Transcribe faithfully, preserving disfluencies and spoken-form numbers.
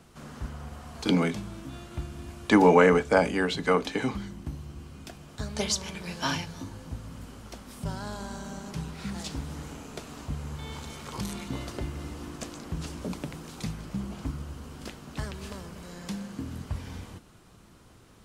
Didn't we do away with that years ago, too? Well, there's been a revival.